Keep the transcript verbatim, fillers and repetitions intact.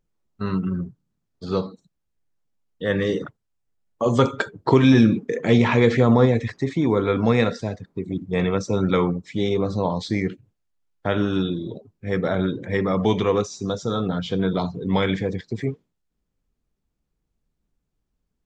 امم بالظبط. يعني قصدك كل ال... اي حاجه فيها ميه هتختفي ولا الميه نفسها هتختفي؟ يعني مثلا لو في مثلا عصير، هل هيبقى هيبقى بودره بس مثلا عشان الع- الميه اللي فيها تختفي؟